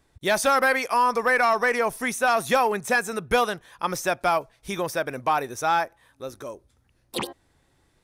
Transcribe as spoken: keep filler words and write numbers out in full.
Yes, sir, baby. On the radar, radio freestyles. Yo, Intense in the building. I'm going to step out. He going to step in and body this, all right? Let's go.